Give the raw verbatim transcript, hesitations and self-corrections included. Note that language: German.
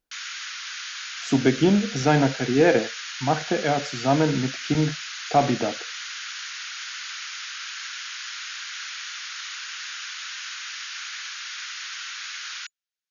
Zu Beginn seiner Karriere machte er zusammen mit King Tubby Dub.